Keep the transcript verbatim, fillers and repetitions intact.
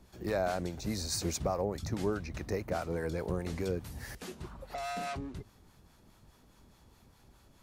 Yeah, I mean, Jesus, there's about only two words you could take out of there that were any good. Um,